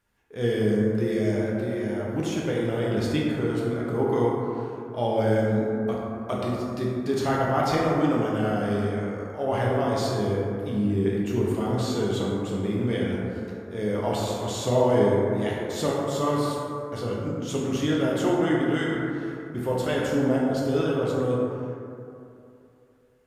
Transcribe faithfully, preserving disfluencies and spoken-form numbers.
Øh, det er det er rutsjebaner, elastikkørsel og go-go, og, øh, og, og det, det, det trækker bare tænder ud, når man er øh, over halvvejs øh, i, i Tour de France øh, som, som indværende. Øh, og, og så, øh, ja, så, så, altså, som du siger, der er to løb i løbet. Vi får treogtyve mand afsted eller sådan noget.